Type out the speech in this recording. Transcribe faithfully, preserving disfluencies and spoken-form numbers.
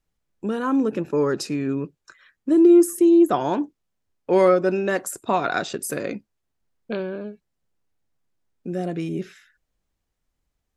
But I'm looking forward to the new season, or the next part, I should say. Mm. That'll be